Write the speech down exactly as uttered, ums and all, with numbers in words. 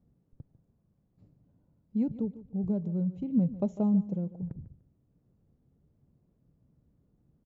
ютуб угадываем фильмы по саундтреку